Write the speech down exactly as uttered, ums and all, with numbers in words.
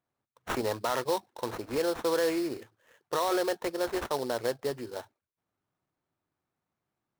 Sin embargo, consiguieron sobrevivir, probablemente gracias a una red de ayuda.